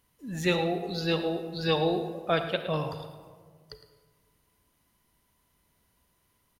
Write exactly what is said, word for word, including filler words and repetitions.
zéro zéro zéro à Cahors